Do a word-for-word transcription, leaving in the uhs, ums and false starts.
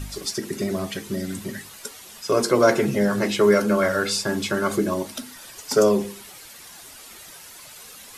So we'll stick the game object name in here. So let's go back in here, make sure we have no errors, and sure enough we don't. So